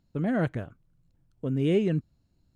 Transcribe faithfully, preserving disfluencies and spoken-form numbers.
America. When the A and